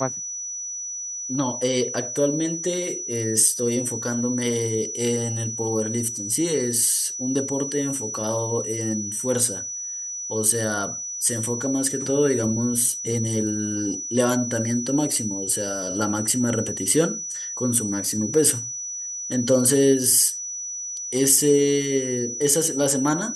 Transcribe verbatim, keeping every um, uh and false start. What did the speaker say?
Más- No, eh, actualmente eh, estoy enfocándome en el powerlifting. Sí, es un deporte enfocado en fuerza. O sea, se enfoca más que todo, digamos, en el levantamiento máximo, o sea, la máxima repetición con su máximo peso. Entonces, ese, esa es la semana.